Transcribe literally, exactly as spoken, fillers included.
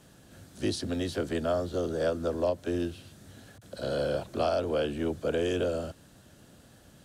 Vice-Ministro de Finanças, Helder Lopes, uh, claro, Egil Pereira,